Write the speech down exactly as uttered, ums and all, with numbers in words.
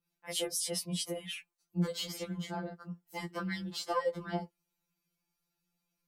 О чем сейчас мечтаешь? Быть счастливым человеком. Это моя мечта, это моя...